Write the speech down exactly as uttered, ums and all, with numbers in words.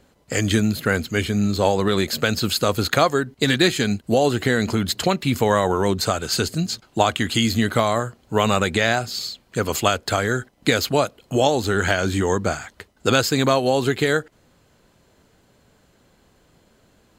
Engines, transmissions, all the really expensive stuff is covered. In addition, Walser Care includes twenty-four hour roadside assistance. Lock your keys in your car, run out of gas, you have a flat tire. Guess what? Walser has your back. The best thing about Walser Care?